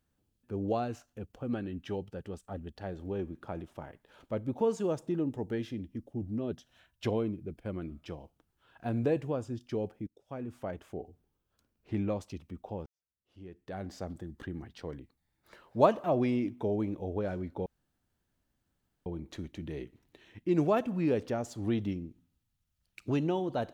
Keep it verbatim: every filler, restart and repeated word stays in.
there was a permanent job that was advertised where we qualified. But because he was still on probation, he could not join the permanent job. And that was his job he qualified for. He lost it because he had done something prematurely. What are we going, or where are we going to today? In what we are just reading, we know that